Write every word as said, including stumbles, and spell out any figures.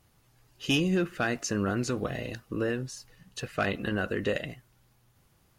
He who fights and runs away lives to fight another day.